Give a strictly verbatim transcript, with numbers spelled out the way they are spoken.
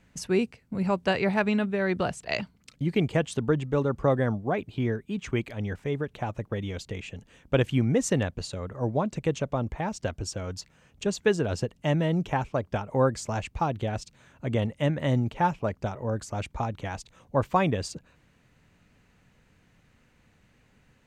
this week. We hope that you're having a very blessed day. You can catch the Bridge Builder program right here each week on your favorite Catholic radio station. But if you miss an episode or want to catch up on past episodes, just visit us at mncatholic.org slash podcast. Again, mncatholic.org slash podcast, or find us